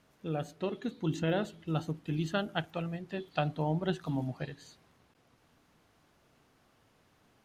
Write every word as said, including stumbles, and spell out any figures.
Las Torques pulseras las utilizan actualmente tanto hombres como mujeres.